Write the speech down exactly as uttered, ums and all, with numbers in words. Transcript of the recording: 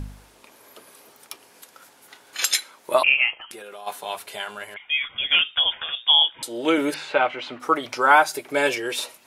Well, get it off off camera here. It's loose after some pretty drastic measures.